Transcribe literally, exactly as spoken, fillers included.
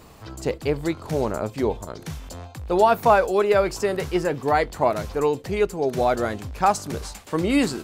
to every corner of your home. The Wi-Fi audio extender is a great product that will appeal to a wide range of customers, from users